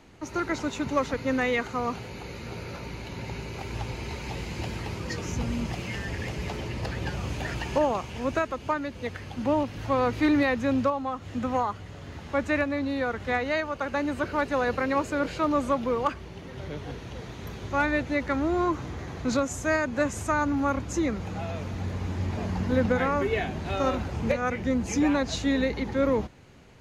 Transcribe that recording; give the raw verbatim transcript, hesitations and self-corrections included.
Настолько, что чуть лошадь не наехала. О, вот этот памятник был в фильме «Один дома два», «Потерянный в Нью-Йорке», а я его тогда не захватила, я про него совершенно забыла. Памятник кому? Жосе де Сан-Мартин. Либератор де Аргентина, Чили и Перу.